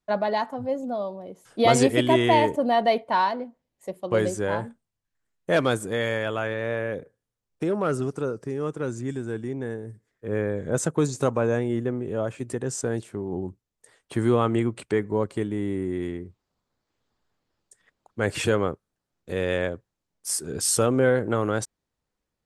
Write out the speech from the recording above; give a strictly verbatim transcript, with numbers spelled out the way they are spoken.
Trabalhar talvez não, mas. E Mas ali fica ele. perto, né, da Itália. Você falou da Pois é. Itália. É, mas é, ela é. Tem umas outras, tem outras ilhas ali, né? É, essa coisa de trabalhar em ilha me- eu acho interessante. Eu tive um amigo que pegou aquele. Como é que chama? É, S- Summer. Não, não é.